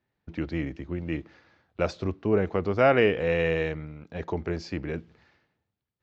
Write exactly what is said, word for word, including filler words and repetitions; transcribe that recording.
utility, quindi la struttura in quanto tale è, è comprensibile.